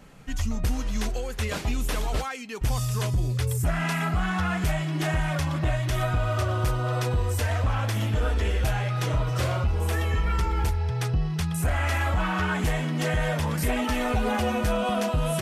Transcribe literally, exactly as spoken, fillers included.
You good, you always they abuse you. Why you they cause trouble? Sama yenye udenyo. Say why we know they like your trouble. Say why yenye udenyo.